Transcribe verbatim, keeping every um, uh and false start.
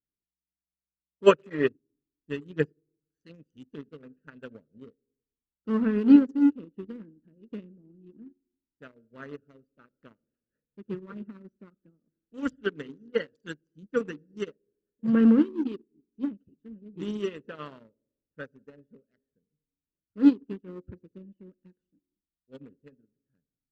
过去有一個星期最多人看的網頁，過去呢個星期最多人睇嘅網頁咧，叫 White House dot gov， 就叫 White House dot gov。不是每一頁，是其中的一頁。唔係每一頁，只係其中嘅一頁。呢頁叫 Presidential Action， 所以叫做 Presidential Action。我每天都